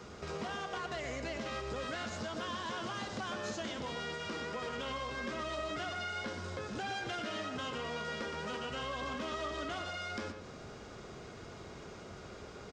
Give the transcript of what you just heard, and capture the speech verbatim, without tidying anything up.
Well, my baby, the rest of my life I'm saying, oh, well, no, no, no, no, no, no, no, no, no, no, no, no, no.